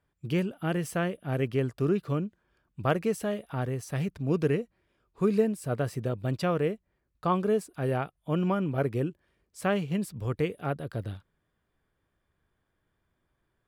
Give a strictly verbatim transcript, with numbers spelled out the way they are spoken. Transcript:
ᱜᱮᱞᱟᱨᱮᱥᱟᱭ ᱟᱨᱮᱜᱮᱞ ᱛᱩᱨᱩᱭ ᱠᱷᱚᱱ ᱵᱟᱨᱜᱮᱥᱟᱭ ᱟᱨᱮ ᱥᱟᱹᱦᱤᱛ ᱢᱩᱫᱽᱨᱮ ᱦᱩᱭᱞᱮᱱ ᱥᱟᱫᱟᱥᱤᱫᱟᱹ ᱵᱟᱪᱱᱟᱣ ᱨᱮ ᱠᱚᱝᱜᱨᱮᱥ ᱟᱭᱟᱜ ᱚᱱᱢᱟᱱ ᱵᱟᱨᱜᱮᱞ ᱥᱟᱭᱦᱤᱸᱥ ᱵᱷᱳᱴᱮ ᱟᱫ ᱟᱠᱟᱫᱟ ᱾